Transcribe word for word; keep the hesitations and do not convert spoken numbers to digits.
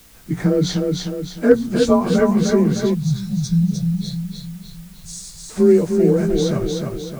Because every, the start of every season, three or four episodes